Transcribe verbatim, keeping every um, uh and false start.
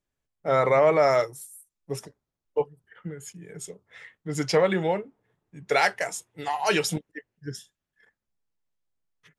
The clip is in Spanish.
Agarraba las, las confecciones y eso. Les echaba limón y tracas. No, yo soy...